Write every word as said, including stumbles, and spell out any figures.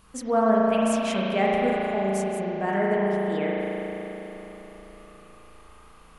as well, and thinks he shall get through the cold season better than we feared.